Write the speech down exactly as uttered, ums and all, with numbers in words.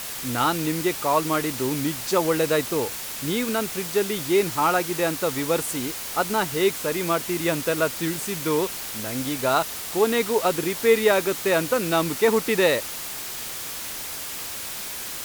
ನಾನ್ ನಿಮ್ಗೆ ಕಾಲ್ ಮಾಡಿದ್ದು ನಿಜ ಒಳ್ಳೇದಾಯ್ತು. ನೀವ್ ನನ್ ಫ್ರಿಡ್ಜಲ್ಲಿ ಏನ್ ಹಾಳಾಗಿದೆ ಅಂತ ವಿವರ್ಸಿ ಅದ್ನ ಹೇಗ್ ಸರಿ ಮಾಡ್ತೀರಿ ಅಂತೆಲ್ಲ ತಿಳ್ಸಿದ್ದು ನಂಗೀಗ ಕೊನೆಗೂ ಅದ್ ರಿಪೇರಿ ಆಗತ್ತೆ ಅಂತ ನಂಬ್ಕೆ ಹುಟ್ಟಿದೆ.